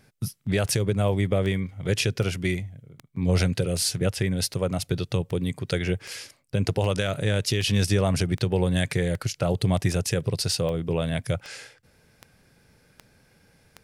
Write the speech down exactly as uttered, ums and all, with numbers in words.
viacej objednávok vybavím, väčšie tržby, môžem teraz viacej investovať naspäť do toho podniku, takže tento pohľad ja, ja tiež nezdielam, že by to bolo nejaké, akože tá automatizácia procesov, aby bola nejaká